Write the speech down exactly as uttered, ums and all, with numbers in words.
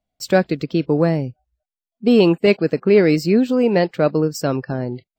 instructed to keep away. Being thick with the Clearys usually meant trouble of some kind.